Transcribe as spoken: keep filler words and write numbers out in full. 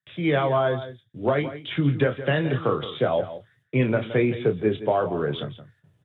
key allies' right to defend herself in the face of this barbarism.